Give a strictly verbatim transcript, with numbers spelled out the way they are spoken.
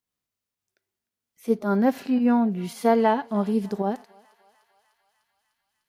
C'est un affluent du Sala en rive droite.